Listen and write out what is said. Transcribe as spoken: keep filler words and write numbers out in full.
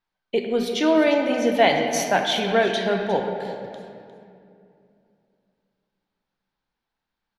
It was during these events that she wrote her book.